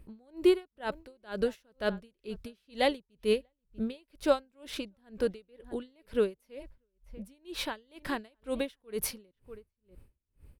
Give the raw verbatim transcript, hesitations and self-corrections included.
মন্দিরে প্রাপ্ত দ্বাদশ শতাব্দীর একটি শিলালিপিতে মেঘচন্দ্র সিদ্ধান্তদেবের উল্লেখ রয়েছে, যিনি সাল্লেখানায় প্রবেশ করেছিলেন।